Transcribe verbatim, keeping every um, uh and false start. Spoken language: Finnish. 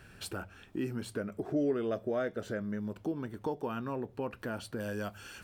ihmisten huulilla kuin aikaisemmin, mutta kumminkin koko ajan on ollut podcasteja ja